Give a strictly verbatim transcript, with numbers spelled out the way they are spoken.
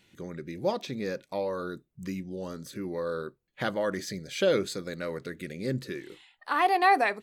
going to be watching it are the ones who are have already seen the show, so they know what they're getting into. I don't know, though.